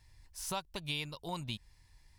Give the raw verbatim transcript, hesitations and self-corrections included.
सख्त गेंद होंदी